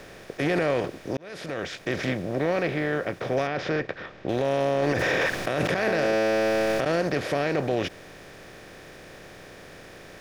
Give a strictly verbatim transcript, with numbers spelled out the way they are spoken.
You know, listeners, if you want to hear a classic, long, uh, kind of undefinable